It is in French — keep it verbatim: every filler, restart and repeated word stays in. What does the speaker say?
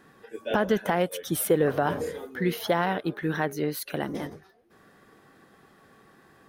Pas de tête qui s'élevât, plus fière et plus radieuse que la mienne.